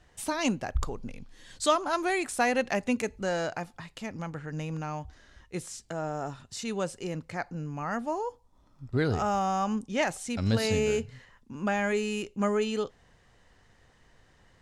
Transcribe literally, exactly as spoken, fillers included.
signed that code name. So I'm I'm very excited. I think it, the I I can't remember her name now. It's uh she was in Captain Marvel. Really? Um yes, she I'm played Mary Marie